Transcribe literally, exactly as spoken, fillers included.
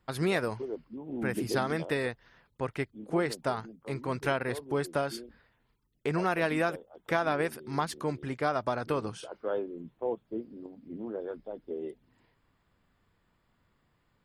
Más miedo, precisamente porque cuesta encontrar respuestas en una realidad cada vez más complicada para todos.